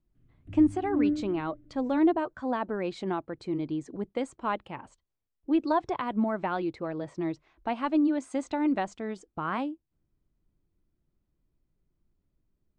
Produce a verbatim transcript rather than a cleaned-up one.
Consider reaching out to learn about collaboration opportunities with this podcast. We'd love to add more value to our listeners by having you assist our investors by